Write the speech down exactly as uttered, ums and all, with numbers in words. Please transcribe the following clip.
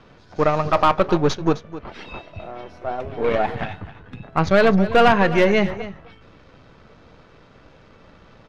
Kurang lengkap apa tuh bos bos? Uh, selalu ya. Langsung aja buka lah hadiahnya.